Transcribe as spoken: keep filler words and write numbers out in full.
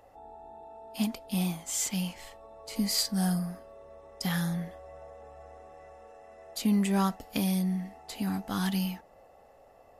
it is safe to slow down, to drop in to your body